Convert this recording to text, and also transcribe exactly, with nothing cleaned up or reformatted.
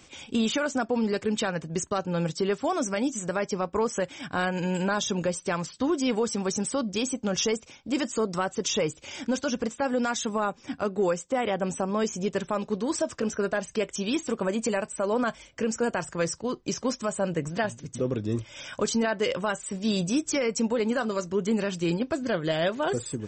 И еще раз напомню для крымчан этот бесплатный номер телефона. Звоните, задавайте вопросы нашим гостям в студии восемь восемьсот десять ноль шесть девятьсот двадцать шесть. Ну что же, представлю нашего гостя. Рядом со мной сидит Ирфан Кудусов, крымско-татарский активист, руководитель арт-салона крымско-татарского искусства «Сандык». Здравствуйте. Добрый день. Очень рады вас видеть. Тем более, недавно у вас был день рождения. Поздравляю вас. Спасибо.